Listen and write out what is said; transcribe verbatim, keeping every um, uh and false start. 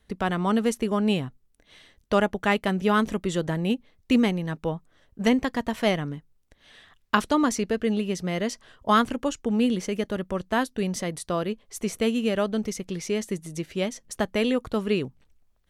Τη παραμόνευε στη γωνία. Τώρα που κάηκαν δυο άνθρωποι ζωντανοί, τι μένει να πω. Δεν τα καταφέραμε. Αυτό μας είπε πριν λίγες μέρες ο άνθρωπος που μίλησε για το ρεπορτάζ του Inside Story στη στέγη γερόντων της Εκκλησίας της Τζιτζιφιές στα τέλη Οκτωβρίου.